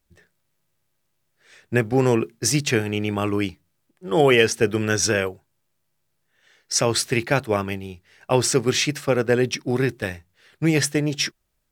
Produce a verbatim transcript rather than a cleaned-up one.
Nebunul zice în inima lui, nu este Dumnezeu. S-au stricat oamenii, au săvârșit fără de legi urâte, nu este nici